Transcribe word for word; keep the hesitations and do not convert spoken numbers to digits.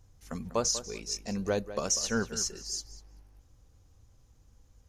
from Busways and Red Bus services.